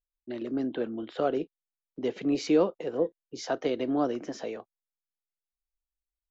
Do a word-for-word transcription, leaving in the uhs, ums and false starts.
elementuen multzoari definizio edo izate eremua deitzen zaio.